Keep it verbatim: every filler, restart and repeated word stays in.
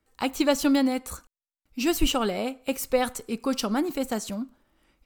Activation bien-être. Je suis Shirley, experte et coach en manifestation.